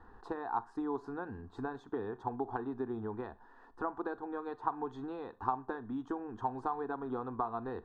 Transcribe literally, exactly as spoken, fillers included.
채 악시오스는 지난 십일 정부 관리들을 인용해 트럼프 대통령의 참모진이 다음 달 미중 정상회담을 여는 방안을